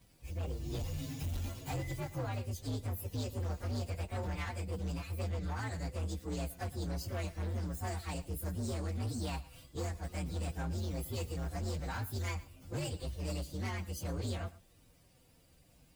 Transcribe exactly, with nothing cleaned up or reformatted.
إخبارية. الاتفاق على تشكيل تنسيقية وطنية تتكون عدد من أحزاب المعارضة تهدف إلى إسقاط مشروع قانون المصالحة الاقتصادية والمالية، إضافة إلى تنظيم مسيرة وطنية بالعاصمة، وذلك خلال اجتماع تشاوري